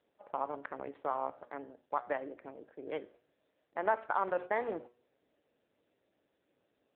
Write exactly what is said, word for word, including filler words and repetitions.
problem can we solve, and what value can we create? And that's the understanding